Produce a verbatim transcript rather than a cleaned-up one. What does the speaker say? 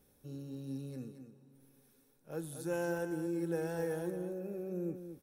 الزاني لا ينكح